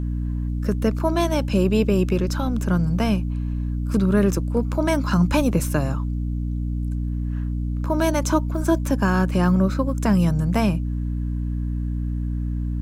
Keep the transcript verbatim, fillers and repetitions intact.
그때 포맨의 베이비 베이비를 처음 들었는데 그 노래를 듣고 포맨 광팬이 됐어요. 포맨의 첫 콘서트가 대학로 소극장이었는데